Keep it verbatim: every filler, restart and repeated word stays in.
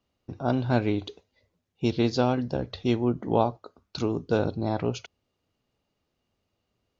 Unhurried, he resolved that he would walk through the narrow streets.